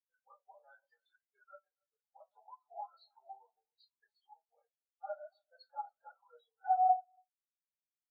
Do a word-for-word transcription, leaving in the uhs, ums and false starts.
what, what that gives you is that what to look for in a school and things to avoid. Uh, that's, that's kind of the declaration that